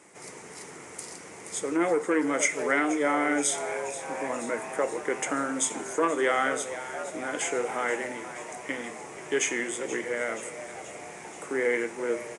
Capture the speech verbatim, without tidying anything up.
So now we're pretty much around the eyes. We're going to make a couple of good turns in front of the eyes, and that should hide any, any issues that we have created with